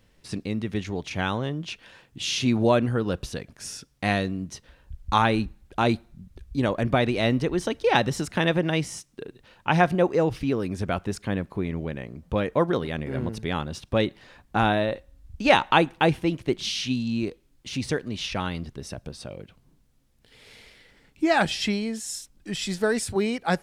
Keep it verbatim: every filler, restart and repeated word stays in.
It's an individual challenge. She won her lip syncs, and I, I, you know, and by the end it was like, yeah, this is kind of a nice. I have no ill feelings about this kind of queen winning, but or really any of them. Mm. Let's be honest, but uh, yeah, I, I think that she she certainly shined this episode. Yeah, she's she's very sweet. I